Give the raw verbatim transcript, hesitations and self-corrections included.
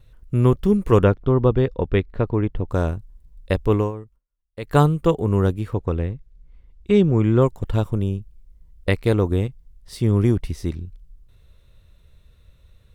নতুন প্ৰডাক্টৰ বাবে অপেক্ষা কৰি থকা এপলৰ একান্ত অনুৰাগীসকলে এই মূল্যৰ কথা শুনি একেলগে চিঞৰি উঠিছিল।